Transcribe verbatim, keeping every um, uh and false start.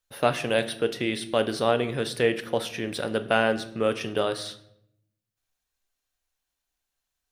fashion expertise by designing her stage costumes and the band's merchandise.